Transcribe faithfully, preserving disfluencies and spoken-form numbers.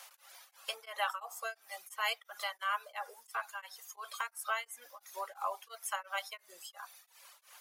In der darauffolgenden Zeit unternahm er umfangreiche Vortragsreisen und wurde Autor zahlreicher Bücher.